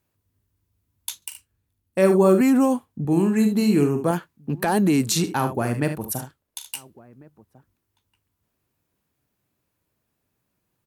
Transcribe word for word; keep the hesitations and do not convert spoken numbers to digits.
Ẹ̀wọ̀ rírò bụ nri ndị Yoruba nke a na-eji agwa emepụta.